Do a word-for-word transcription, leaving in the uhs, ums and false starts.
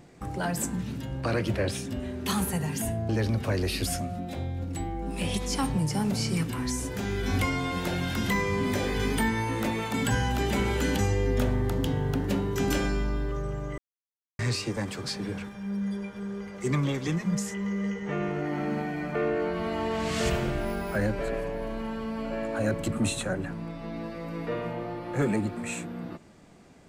Kutlarsın. Bara gidersin. Dans edersin. Ellerini paylaşırsın. Ve hiç yapmayacağın bir şey yaparsın. Her şeyden çok seviyorum. Benimle evlenir misin? Hayat... Hayat gitmiş Charlie. Öyle gitmiş.